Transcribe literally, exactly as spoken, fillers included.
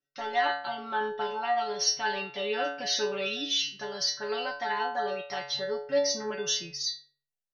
Tallar el mamperlar de l'escala interior que sobreïx de l'escaló lateral de l'habitatge dúplex número sis.